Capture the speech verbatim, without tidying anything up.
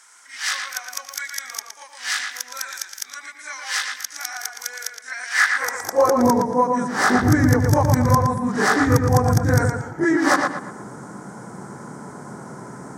What motherfuckers who beat your fucking uncles with your feet up on the desk? Beat